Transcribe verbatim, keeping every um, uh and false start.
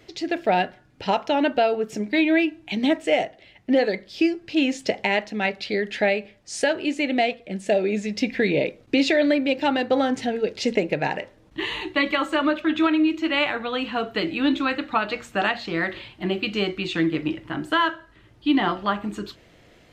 to the front, popped on a bow with some greenery, and that's it. Another cute piece to add to my tiered tray. So easy to make and so easy to create. Be sure and leave me a comment below and tell me what you think about it. Thank y'all so much for joining me today. I really hope that you enjoyed the projects that I shared. And if you did, be sure and give me a thumbs up. You know, like and subscribe.